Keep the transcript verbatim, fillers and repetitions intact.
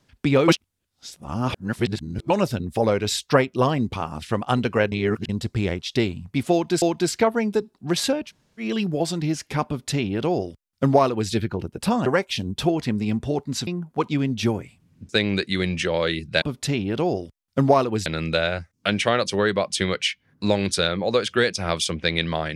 Jonathan followed a straight line path from undergrad into PhD before discovering that research really wasn't his cup of tea at all. And while it was difficult at the time, direction taught him the importance of doing what you enjoy. Thing that you enjoy there. Of tea at all. And while it was in and there, and try not to worry about too much long term, although it's great to have something in mind.